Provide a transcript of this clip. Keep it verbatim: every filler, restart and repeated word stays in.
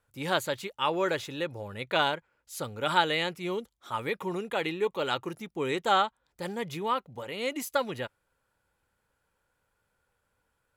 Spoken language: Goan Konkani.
इतिहासाची आवड आशिल्ले भोंवडेकार संग्रहालयांत येवन हांवें खणून काडिल्ल्यो कलाकृती पळयता तेन्ना जिवाक बरें दिसता म्हज्या.